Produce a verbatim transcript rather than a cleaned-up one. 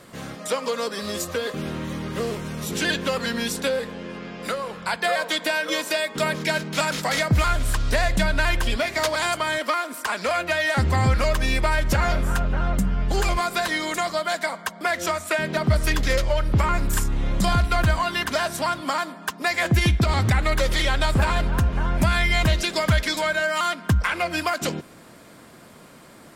Some gonna be mistake. No, street don't be mistake. No, I dare to tell you, say God get plan for your plans. Take your Nike, make her wear my Vans. I know they are called, no be by chance. Whoever say you no go make up, make sure say the person they own pants. God know the only bless one man. Negative talk, I know they feel understand. My energy go make you go there on. I know be macho.